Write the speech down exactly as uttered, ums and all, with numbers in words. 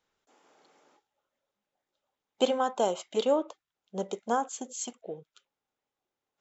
перемотай вперед на пятнадцать секунд